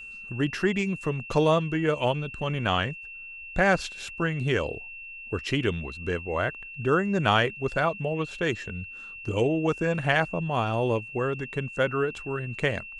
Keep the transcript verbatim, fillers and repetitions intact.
Retreating from Columbia on the twenty-ninth, past Spring Hill, where Cheatham was bivouacked during the night without molestation, though within half a mile of where the Confederates were encamped.